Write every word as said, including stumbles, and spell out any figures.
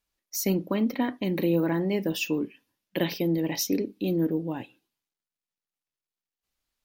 Se encuentra en Rio Grande do Sul, región de Brasil y en Uruguay.